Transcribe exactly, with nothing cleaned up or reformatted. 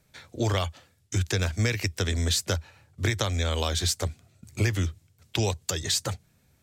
ura yhtenä merkittävimmistä britannialaisista levytuottajista.